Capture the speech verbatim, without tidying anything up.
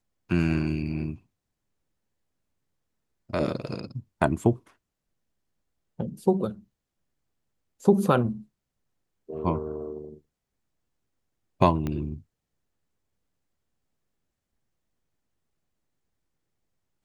Ừm, ờ, hạnh phúc. Hạnh phúc à? Phúc phần. Phần. Phần.